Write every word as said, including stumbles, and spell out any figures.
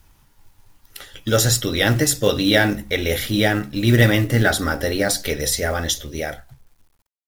Los estudiantes podían elegían libremente las materias que deseaban estudiar.